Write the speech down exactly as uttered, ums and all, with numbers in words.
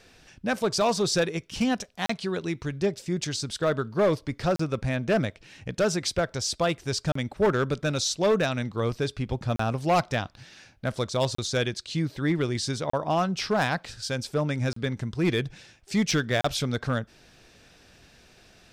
Netflix also said it can't accurately predict future subscriber growth because of the pandemic. It does expect a spike this coming quarter, but then a slowdown in growth as people come out of lockdown. Netflix also said its Q three releases are on track since filming has been completed. Future gaps from the current